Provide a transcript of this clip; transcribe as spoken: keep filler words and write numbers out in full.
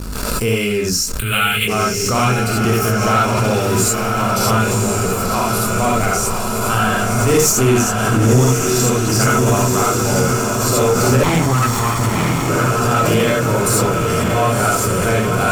is I've gone into different rabbit holes on the podcast, and this is one sort of example of rabbit hole. So today we're going to have the air code, so the podcast, okay?